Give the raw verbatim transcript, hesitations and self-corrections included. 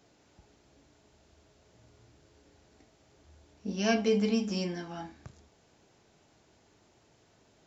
я бедрединова